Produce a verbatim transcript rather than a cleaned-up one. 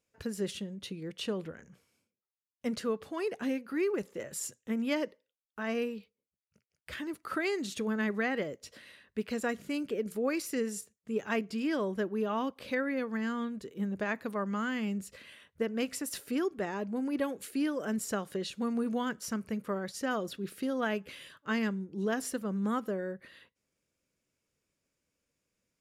position to your children. And to a point, I agree with this. And yet I kind of cringed when I read it because I think it voices the ideal that we all carry around in the back of our minds that makes us feel bad when we don't feel unselfish, when we want something for ourselves. We feel like I am less of a mother